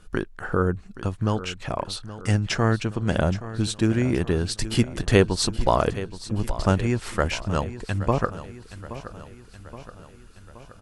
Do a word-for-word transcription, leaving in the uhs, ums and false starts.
herd of milch cows in charge of a man whose duty it is to keep the table supplied with plenty of fresh milk and butter.